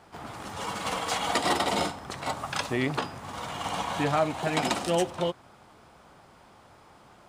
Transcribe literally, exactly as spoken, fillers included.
See? See how I'm cutting it so close?